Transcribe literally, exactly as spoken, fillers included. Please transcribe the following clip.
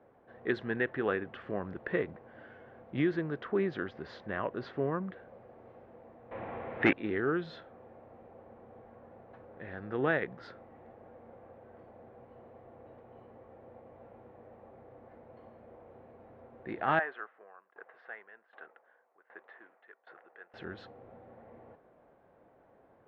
is manipulated to form the pig. Using the tweezers, the snout is formed, the ears, and the legs. The eyes are formed at the same instant with the two tips of the pincers.